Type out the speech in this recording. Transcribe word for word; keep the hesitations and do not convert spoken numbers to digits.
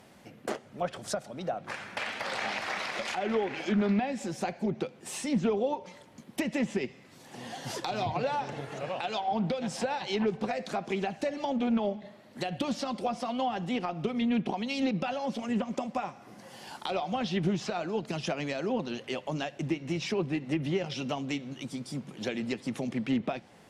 Moi, je trouve ça formidable. À Lourdes, une messe, ça coûte six euros T T C. Alors là, alors on donne ça et le prêtre, après, il a tellement de noms. Il y a deux cents, trois cents noms à dire à deux minutes, trois minutes. Il les balance, on ne les entend pas. Alors moi, j'ai vu ça à Lourdes, quand je suis arrivé à Lourdes. Et on a des, des choses, des, des vierges dans des, qui, qui j'allais dire, qui font pipi, pas